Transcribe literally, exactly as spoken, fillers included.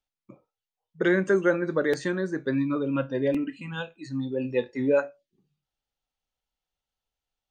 Presenta grandes variaciones dependiendo del material original y su nivel de actividad.